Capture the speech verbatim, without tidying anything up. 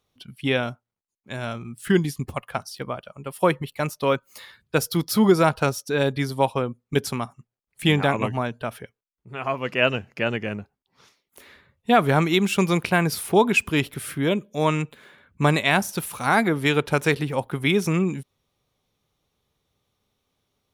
wir äh, führen diesen Podcast hier weiter. Und da freue ich mich ganz doll, dass du zugesagt hast, äh, diese Woche mitzumachen. Vielen ja, Dank nochmal dafür. Ja, aber gerne, gerne, gerne. Ja, wir haben eben schon so ein kleines Vorgespräch geführt und meine erste Frage wäre tatsächlich auch gewesen,